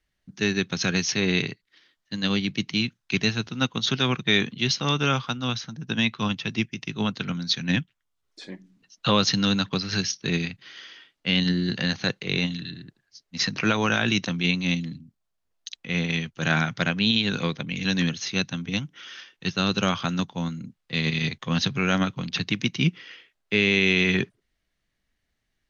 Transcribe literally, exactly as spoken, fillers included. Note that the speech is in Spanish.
Antes de pasar ese, ese nuevo G P T, quería hacerte una consulta porque yo he estado trabajando bastante también con ChatGPT, como te lo mencioné. Sí. He estado haciendo unas cosas este, en, en, esta- en mi centro laboral y también en, eh, para, para mí o también en la universidad también. He estado trabajando con, eh, con ese programa, con ChatGPT.